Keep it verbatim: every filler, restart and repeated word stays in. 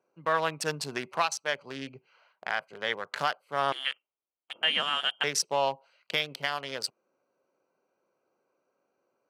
Burlington to the Prospect League after they were cut from baseball. Kane County is